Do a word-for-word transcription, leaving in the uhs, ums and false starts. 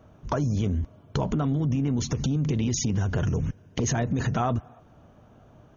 क़य्यिम, तो अपना मुंह दीन मुस्तकीम के लिए सीधा कर लो। इस आयत में खिताब